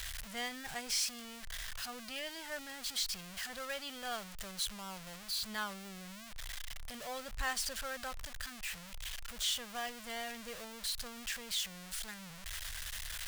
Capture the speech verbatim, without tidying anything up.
Then I see how dearly Her Majesty had already loved those marvels, now ruined, and all the past of her adopted country, which survived there in the old stone tracery of Flanders.